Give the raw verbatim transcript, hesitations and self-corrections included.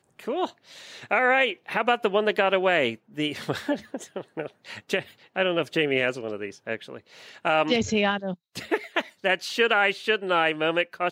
Cool. All right. How about the one that got away? The I don't know. I don't know if Jamie has one of these, actually. Um, J T Otto. That should I, shouldn't I moment cost